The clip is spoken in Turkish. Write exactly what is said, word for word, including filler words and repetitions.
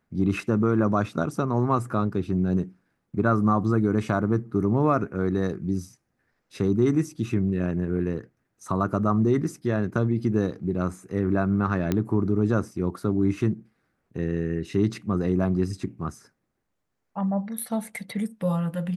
Girişte böyle başlarsan olmaz kanka şimdi hani biraz nabza göre şerbet durumu var. Öyle biz şey değiliz ki şimdi yani öyle salak adam değiliz ki yani tabii ki de biraz evlenme hayali kurduracağız. Yoksa bu işin eee, şeyi çıkmaz, eğlencesi çıkmaz. Ama bu saf kötülük bu arada